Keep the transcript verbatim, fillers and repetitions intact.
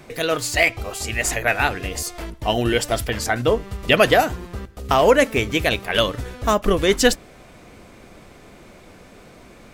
calor secos y desagradables. ¿Aún lo estás pensando? ¡Llama ya! Ahora que llega el calor, aprovecha